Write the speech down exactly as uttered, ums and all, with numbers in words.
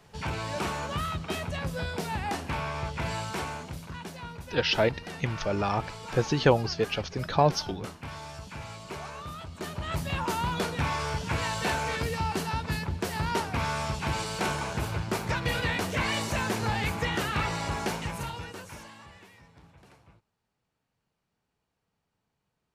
Erscheint im Verlag Versicherungswirtschaft in Karlsruhe.